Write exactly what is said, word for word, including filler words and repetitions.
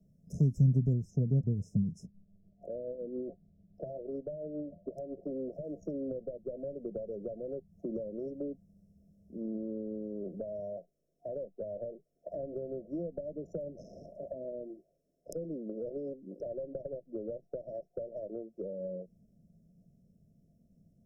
تيجي بالسعودية بالسنيت. تقریبا همچین همچین در زمان بود، در زمان طولانی بود و آره در حال اندونزی بعدش هم خیلی یعنی الان بعد از گذشت هفت سال هنوز